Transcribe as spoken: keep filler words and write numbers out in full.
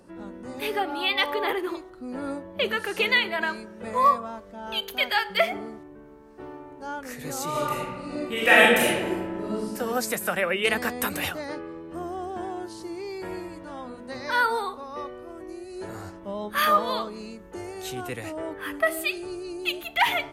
目が見えなくなるの。絵が描けないならもう生きてたって。苦しい、痛いってどうしてそれを言えなかったんだよ。青、青、聞いてる。私生きたい。